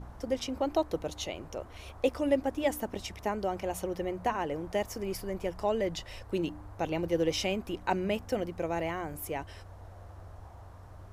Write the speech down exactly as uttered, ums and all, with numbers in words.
del cinquantotto per cento, e con l'empatia sta precipitando anche la salute mentale. Un terzo degli studenti al college, quindi parliamo di adolescenti, ammettono di provare ansia.